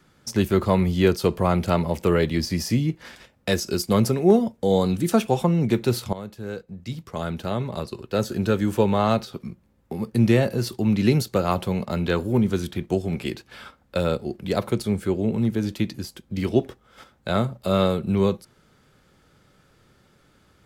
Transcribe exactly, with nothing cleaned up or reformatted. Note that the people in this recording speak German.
Herzlich willkommen hier zur Primetime of the Radio C C. Es ist neunzehn Uhr und wie versprochen gibt es heute die Primetime, also das Interviewformat, in der es um die Lebensberatung an der Ruhr-Universität Bochum geht. Äh, die Abkürzung für Ruhr-Universität ist die R U B. Ja, äh, nur